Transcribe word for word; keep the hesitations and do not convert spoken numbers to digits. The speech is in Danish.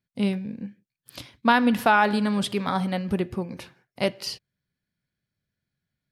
Øhm, mig og min far ligner måske meget hinanden på det punkt, at